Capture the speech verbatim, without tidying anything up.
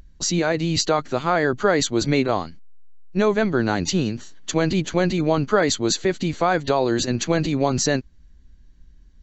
C I D stock. The higher price was made on November nineteenth, twenty twenty-one. Price was fifty-five dollars and twenty-one cents.